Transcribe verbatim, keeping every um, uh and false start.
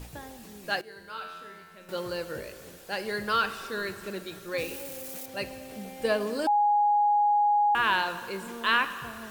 that you're not sure you can deliver it, that you're not sure it's going to be great. Like, the little have is act